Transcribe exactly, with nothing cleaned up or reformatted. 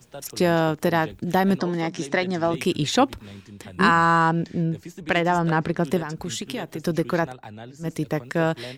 teda dajme tomu nejaký stredne veľký e-shop a predávam napríklad tie vankušiky a tieto dekoratívne mety, tak